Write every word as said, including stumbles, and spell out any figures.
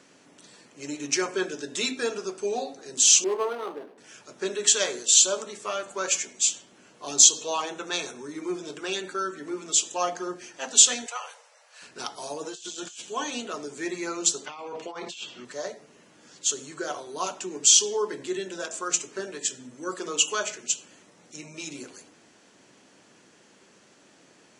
You need to jump into the deep end of the pool and swim around it. Appendix A is seventy-five questions on supply and demand, where you're moving the demand curve, you're moving the supply curve at the same time. Now, all of this is explained on the videos, the PowerPoints, okay? So you've got a lot to absorb and get into that first appendix and work in those questions immediately.